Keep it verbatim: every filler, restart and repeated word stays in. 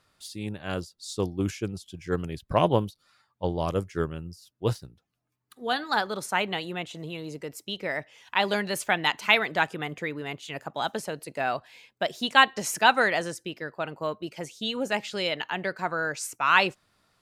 seen as solutions to Germany's problems, a lot of Germans listened. One little side note, you mentioned, you know, he's a good speaker. I learned this from that Tyrant documentary we mentioned a couple episodes ago, but he got discovered as a speaker, quote unquote, because he was actually an undercover spy